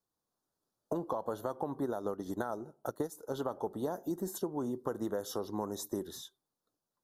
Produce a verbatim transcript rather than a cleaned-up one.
Un cop es va compilar l'original, aquest es va copiar i distribuir per diversos monestirs.